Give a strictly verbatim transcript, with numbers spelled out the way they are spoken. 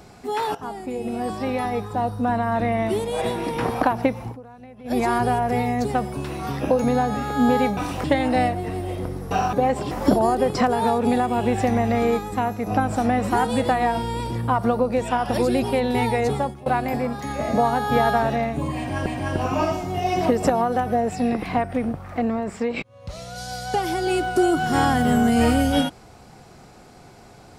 Happy anniversary का एक साथ मना रहे हैं, काफ़ी पुराने दिन याद आ रहे हैं सब। उर्मिला मेरी फ्रेंड है, बेस्ट, बहुत अच्छा लगा। उर्मिला भाभी से मैंने एक साथ इतना समय साथ बिताया, आप लोगों के साथ होली खेलने गए, सब पुराने दिन बहुत याद आ रहे हैं। फिर से all the best, happy anniversary. पहली पुहार में